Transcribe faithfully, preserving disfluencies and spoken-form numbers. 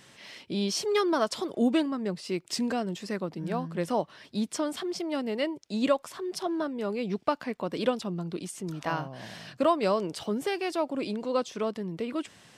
이 십 년마다 천오백만 명씩 증가하는 추세거든요. 음. 그래서 이천삼십 년에는 일억 삼천만 명에 육박할 거다. 이런 전망도 있습니다. 어. 그러면 전 세계적으로 인구가 줄어드는데 이거